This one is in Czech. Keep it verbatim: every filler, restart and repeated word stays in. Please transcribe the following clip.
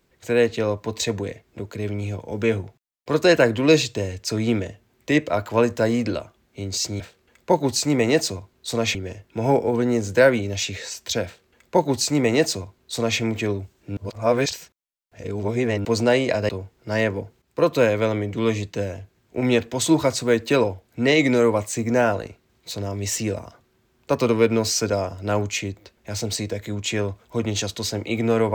které tělo potřebuje do krevního oběhu. Proto je tak důležité, co jíme, typ a kvalita jídla, jenž sníme. Pokud sníme něco, co našíme, mohou ovlivnit zdraví našich střev. Pokud sníme něco, co našemu tělu poznají a dají to najevo. Proto je velmi důležité umět poslouchat své tělo, neignorovat signály, co nám vysílá. Tato dovednost se dá naučit. Já jsem si ji taky učil, hodně často jsem ignoroval